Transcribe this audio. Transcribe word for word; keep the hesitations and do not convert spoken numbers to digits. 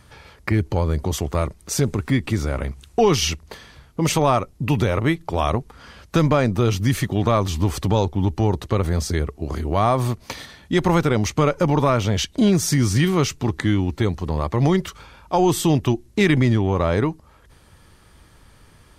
que podem consultar sempre que quiserem. Hoje vamos falar do derby, claro, também das dificuldades do Futebol Clube do Porto para vencer o Rio Ave e aproveitaremos para abordagens incisivas, porque o tempo não dá para muito, ao assunto Hermínio Loureiro,